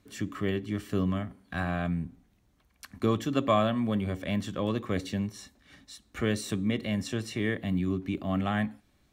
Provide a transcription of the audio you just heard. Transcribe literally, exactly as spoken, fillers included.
to credit your filmer. Um, go to the bottom when you have answered all the questions, press submit answers here, and you will be online